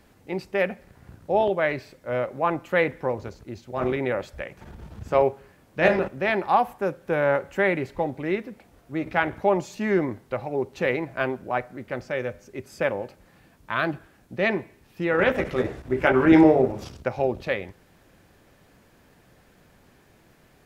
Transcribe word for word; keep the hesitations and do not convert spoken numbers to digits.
Instead, always uh, one trade process is one linear state. So then, then after the trade is completed, we can consume the whole chain, and like we can say that it's settled. And then theoretically, we can remove the whole chain.